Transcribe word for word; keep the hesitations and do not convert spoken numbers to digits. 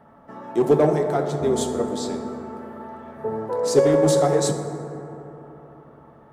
Eu vou dar um recado de Deus para você. Você veio buscar resposta.